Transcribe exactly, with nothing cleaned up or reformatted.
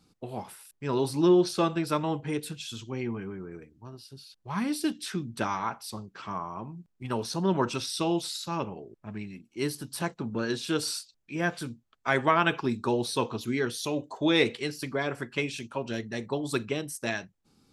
off. You know, those little sun things I don't pay attention to. Just wait, wait, wait, wait, wait. What is this? Why is it two dots on comm? You know, some of them are just so subtle. I mean, it's detectable, but it's just, you have to ironically go so, because we are so quick. Instant gratification culture that goes against that